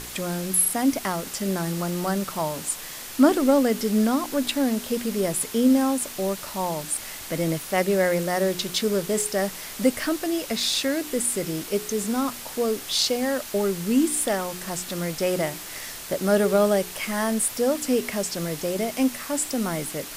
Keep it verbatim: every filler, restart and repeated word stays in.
drones sent out to nine one one calls. Motorola did not return K P B S emails or calls, but in a February letter to Chula Vista, the company assured the city it does not, quote, share or resell customer data, but Motorola can still take customer data and customize it